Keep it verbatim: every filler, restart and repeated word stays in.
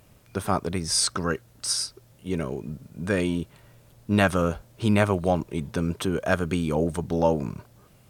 the fact that his scripts, you know, they never, he never wanted them to ever be overblown.